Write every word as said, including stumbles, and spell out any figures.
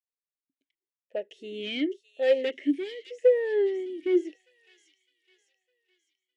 Bakayım. Ay ne kadar güzel gözüküyor.